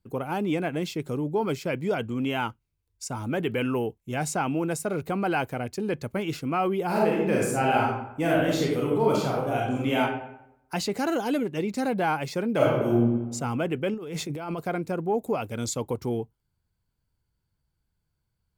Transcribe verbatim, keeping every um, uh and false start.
Alƙur'ani yana ɗan shekaru goma sha biyu a duniya. Ahmadu Bello ya samu nasarar kammala karatun littafan Ishmawi, Ahalari da Risala yana ɗan shekaru goma sha hudu a duniya. A shekarar alif ɗari tara da ashirin da hudu, Ahmadu Bello ya shiga makarantar boko a garin Sokoto.